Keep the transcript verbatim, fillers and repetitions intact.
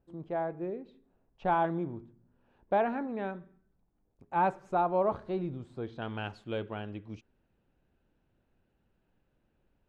میکردش چرمی بود. برای همینم اسب سوارا خیلی دوست داشتن محصولای برند گوشی.